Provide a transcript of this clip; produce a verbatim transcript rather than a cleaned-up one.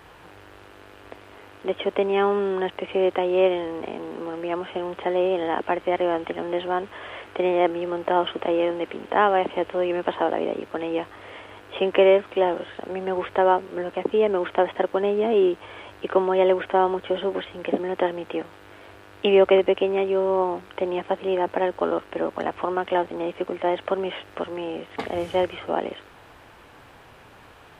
De hecho, tenía una especie de taller, en, en, bueno, vivíamos en un chalet, en la parte de arriba donde tenía un desván, tenía ya montado su taller donde pintaba y hacía todo, y yo me pasaba la vida allí con ella. Sin querer, claro, a mí me gustaba lo que hacía, me gustaba estar con ella, y, y como a ella le gustaba mucho eso, pues sin querer me lo transmitió. Y vio que de pequeña yo tenía facilidad para el color, pero con la forma, claro, tenía dificultades por mis, por mis carencias visuales.